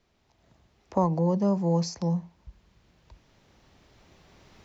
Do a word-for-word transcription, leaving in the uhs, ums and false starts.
погода в осло